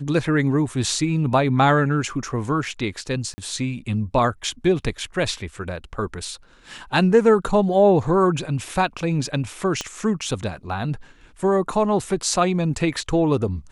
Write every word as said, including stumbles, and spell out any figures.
glittering roof is seen by mariners who traverse the extensive sea in barks built expressly for that purpose, and thither come all herds and fatlings and first fruits of that land, for O'Connell Fitzsimon takes toll of them,